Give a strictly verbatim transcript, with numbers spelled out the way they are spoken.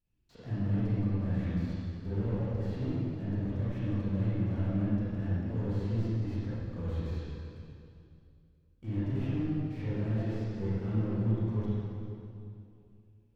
and mating professions, the role of the sea and the protection of the marine environment and overseas distress causes. In addition, she organizes the annual Wood Court